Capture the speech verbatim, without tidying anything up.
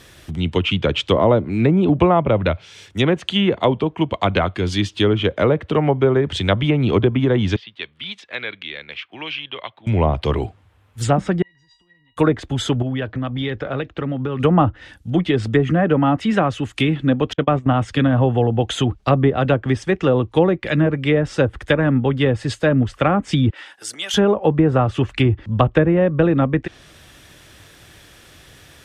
počítač. To ale není úplná pravda. Německý autoklub A D A C zjistil, že elektromobily při nabíjení odebírají ze sítě víc energie, než uloží do akumulátoru. V zásadě existuje několik způsobů, jak nabíjet elektromobil doma. Buď z běžné domácí zásuvky, nebo třeba z náskenného wallboxu. Aby A D A C vysvětlil, kolik energie se v kterém bodě systému ztrácí, změřil obě zásuvky. Baterie byly nabity